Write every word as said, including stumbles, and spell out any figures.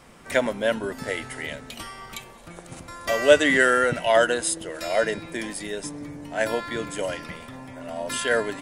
Become a member of Patreon. Uh, whether you're an artist or an art enthusiast, I hope you'll join me, and I'll share with you